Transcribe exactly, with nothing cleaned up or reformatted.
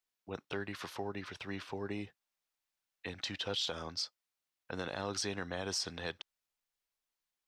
went thirty for forty for three forty and two touchdowns. And then Alexander Mattison had